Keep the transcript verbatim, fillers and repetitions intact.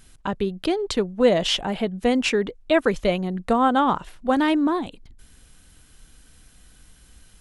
I begin to wish I had ventured everything and gone off when I might.